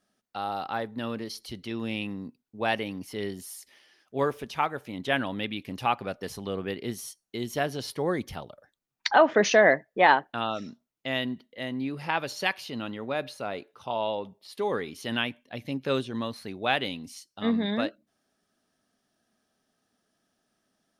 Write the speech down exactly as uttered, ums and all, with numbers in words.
uh, I've noticed to doing weddings is, or photography in general, maybe you can talk about this a little bit, is is as a storyteller. Oh, for sure. Yeah. Um, and and you have a section on your website called stories, and I, I think those are mostly weddings. Um, mm-hmm. But